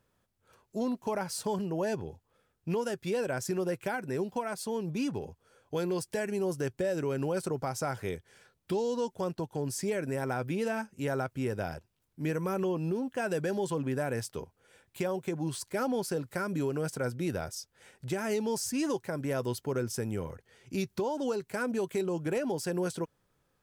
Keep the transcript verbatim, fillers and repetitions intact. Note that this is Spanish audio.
Un corazón nuevo, no de piedra, sino de carne, un corazón vivo. O en los términos de Pedro en nuestro pasaje, todo cuanto concierne a la vida y a la piedad. Mi hermano, nunca debemos olvidar esto, que aunque buscamos el cambio en nuestras vidas, ya hemos sido cambiados por el Señor, y todo el cambio que logremos en nuestro